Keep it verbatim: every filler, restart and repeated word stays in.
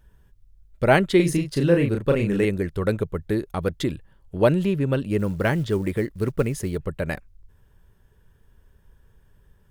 Franchise சில்லறை விற்பனை நிலையங்கள் தொடங்கப்பட்டு அவற்றில் ஒன்லி விமல் எனும் பிராண்ட் ஜவுளிகள் விற்பனை செய்யப்பட்டன.